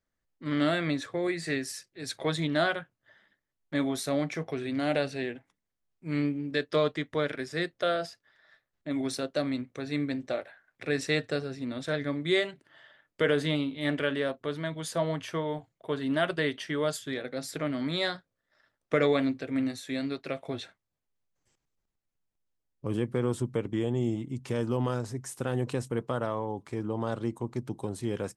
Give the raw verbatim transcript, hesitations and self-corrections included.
Uno de mis hobbies es, es cocinar. Me gusta mucho cocinar, hacer mm, de todo tipo de recetas. Me gusta también pues inventar recetas así no salgan bien. Pero sí, en realidad pues me gusta mucho cocinar. De hecho iba a estudiar gastronomía, pero bueno, terminé estudiando otra cosa. Oye, pero súper bien. ¿Y, y qué es lo más extraño que has preparado? ¿Qué es lo más rico que tú consideras